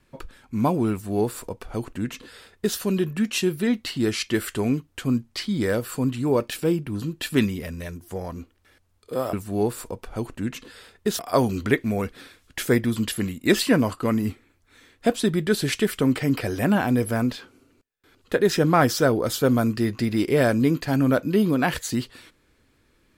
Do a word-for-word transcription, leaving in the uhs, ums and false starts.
Maulwurf ob Hochdeutsch ist von der Deutsche Wildtierstiftung Tuntier von Jahr zweitausendzwanzig ernannt worden. Maulwurf ob Hochdeutsch ist Augenblick mal. zweitausendzwanzig ist ja noch gar nie. Hab sie bei dieser Stiftung kein Kalender an der Wand? Das ist ja meist so, als wenn man die D D R neunzehnhundertneunundachtzig